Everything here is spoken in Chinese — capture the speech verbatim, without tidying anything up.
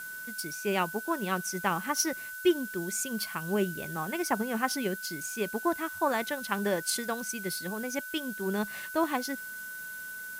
是止泻药，不过你要知道它是病毒性肠胃炎哦。那个小朋友他是有止泻，不过他后来正常的吃东西的时候，那些病毒呢都还是